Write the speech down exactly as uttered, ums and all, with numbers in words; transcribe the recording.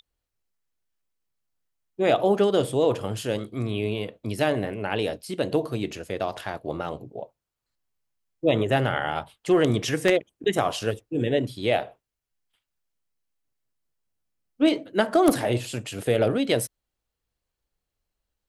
对，欧洲的所有城市，你你在哪哪里啊？基本都可以直飞到泰国曼谷。对，你在哪儿啊？就是你直飞一个小时绝对没问题。瑞那更才是直飞了，瑞典